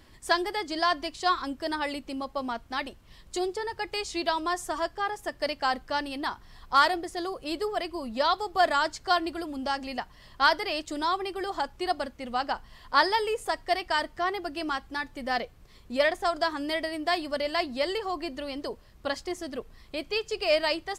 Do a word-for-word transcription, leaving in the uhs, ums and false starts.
ಸಂಘದ ಜಿಲ್ಲಾಧ್ಯಕ್ಷ ಅಂಕನಹಳ್ಳಿ ತಿಮ್ಮಪ್ಪ ಮಾತನಾಡಿ, ಚುಂಚನಕಟ್ಟೆ ಶ್ರೀರಾಮ ಸಹಕಾರ ಸಕ್ಕರೆ ಕಾರ್ಖಾನೆಯನ್ನ ಆರಂಭಿಸಲು ಇದುವರೆಗೂ ಯಾವೊಬ್ಬ ರಾಜಕಾರಣಿಗಳು ಮುಂದಾಗಲಿಲ್ಲ. ಆದರೆ ಚುನಾವಣೆಗಳು ಹತ್ತಿರ ಬರುತ್ತಿರುವಾಗ ಅಲ್ಲಲ್ಲಿ ಸಕ್ಕರೆ ಕಾರ್ಖಾನೆ ಬಗ್ಗೆ ಮಾತನಾಡುತ್ತಿದ್ದಾರೆ. ಎರಡ್ ಸಾವಿರದ ಹನ್ನೆರಡರಿಂದ ಇವರೆಲ್ಲ ಎಲ್ಲಿ ಹೋಗಿದ್ರು ಎಂದು ಪ್ರಶ್ನಿಸಿದ್ರು. ಇತ್ತೀಚೆಗೆ ರೈತ